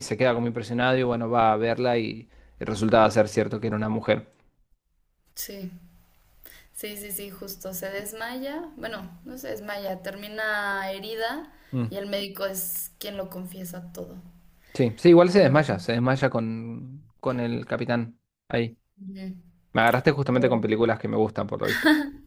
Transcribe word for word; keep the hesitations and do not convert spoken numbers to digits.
se queda como impresionado y bueno, va a verla y, y resultaba ser cierto que era una mujer. Sí, sí, sí, sí, justo se desmaya, bueno, no se desmaya, termina herida Mm. y el médico es quien lo confiesa todo. Sí, sí, igual se desmaya, se desmaya con, con el capitán ahí. Ujú. Me agarraste justamente con Pero películas que me gustan, por lo visto.